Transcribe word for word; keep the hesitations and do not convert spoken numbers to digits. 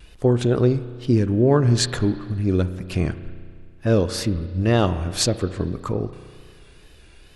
Fortunately, he had worn his coat when he left the camp, else he would now have suffered from the cold.